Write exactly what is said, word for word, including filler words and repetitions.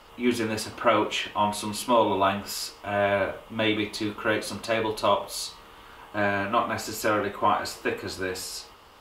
using this approach on some smaller lengths, uh, maybe to create some tabletops, uh, not necessarily quite as thick as this.